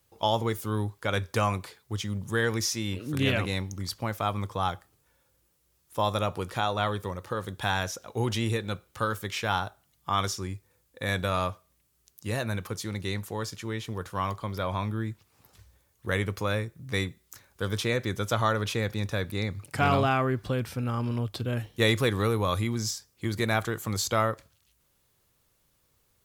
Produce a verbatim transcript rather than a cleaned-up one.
all the way through, got a dunk, which you rarely see for the yeah. end of the game, leaves point five on the clock. Follow that up with Kyle Lowry throwing a perfect pass, O G hitting a perfect shot, honestly. And uh, yeah, and then it puts you in a game four situation where Toronto comes out hungry, ready to play. They, they're the champions. That's a heart of a champion type game. Kyle you know? Lowry played phenomenal today. Yeah, he played really well. He was he was getting after it from the start.